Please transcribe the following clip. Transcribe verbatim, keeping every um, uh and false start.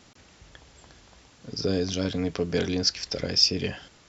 заяц жареный по берлински вторая серия